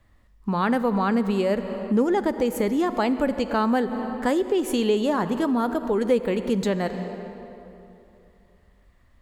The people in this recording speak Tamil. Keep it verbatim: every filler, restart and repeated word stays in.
மாணவ மாணவியர் நூலகத்தை சரியா பயன்படுத்திக்காமல் கைபேசியிலேயே அதிகமாக பொழுதை கழிக்கின்றனர்.